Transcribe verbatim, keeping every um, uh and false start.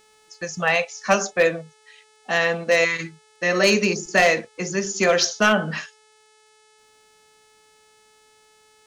with my ex-husband, and the, the lady said, "Is this your son?"